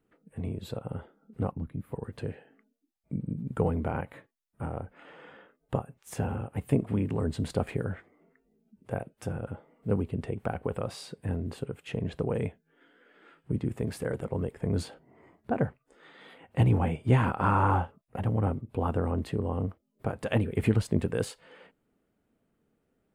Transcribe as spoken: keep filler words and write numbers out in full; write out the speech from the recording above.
and he's uh, not looking forward to going back. Uh, but uh, I think we learned some stuff here that uh, that we can take back with us and sort of change the way we do things there. That'll make things better. Anyway, yeah, uh, I don't want to blather on too long. But anyway, if you're listening to this,